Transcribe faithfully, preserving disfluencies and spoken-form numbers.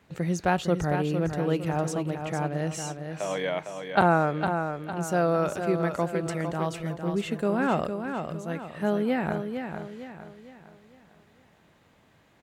For his bachelor, for his party, he went to Lake House on Lake Travis. Hell yeah, hell yeah. Um, um, and so, so a few of my girlfriends here in Dallas were like, well, we should go out. I was like, hell yeah. Hell yeah.